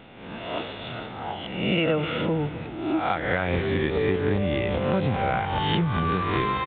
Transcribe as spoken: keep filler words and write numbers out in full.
Eu sou. A H S B C Plenier. Pode entrar. Que mundo seu.